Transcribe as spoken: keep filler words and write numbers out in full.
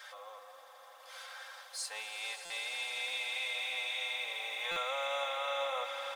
سيدي